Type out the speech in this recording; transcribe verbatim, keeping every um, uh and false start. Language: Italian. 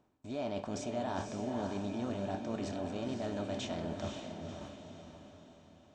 Viene considerato uno dei migliori oratori sloveni del Novecento.